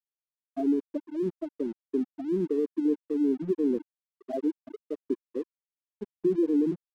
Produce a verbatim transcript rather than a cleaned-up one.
Eine Vereinfachung und eindeutige Formulierungen bleiben einfach geschwächt, Bürgerinnen